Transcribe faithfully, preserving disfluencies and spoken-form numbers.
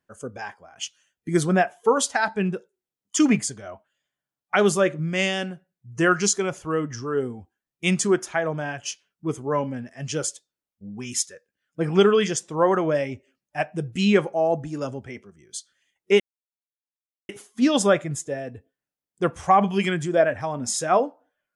or for Backlash. Because when that first happened two weeks ago, I was like, man, they're just going to throw Drew into a title match with Roman and just waste it. Like literally just throw it away at the B of all B-level pay-per-views. It, it feels like instead they're probably going to do that at Hell in a Cell,